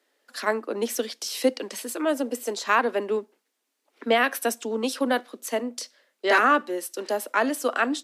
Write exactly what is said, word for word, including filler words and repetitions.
krank und nicht so richtig fit. Und das ist immer so ein bisschen schade, wenn du merkst, dass du nicht hundert Prozent ja. da bist und dass alles so anstrengend